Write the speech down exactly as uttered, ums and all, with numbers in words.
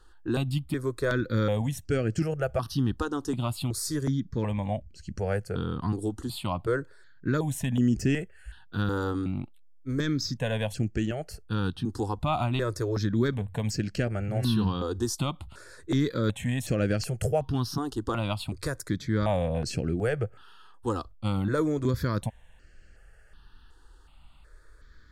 La dictée vocale, euh, Whisper est toujours de la partie, mais pas d'intégration Siri pour le moment, ce qui pourrait être euh, un gros plus sur Apple. Là où c'est limité, euh, même si tu as la version payante, euh, tu ne pourras pas aller interroger le web, comme c'est le cas maintenant mmh. sur euh, desktop, et euh, tu es sur la version trois point cinq et pas la version quatre que tu as euh, sur le web. Voilà, euh, là où on doit faire attention.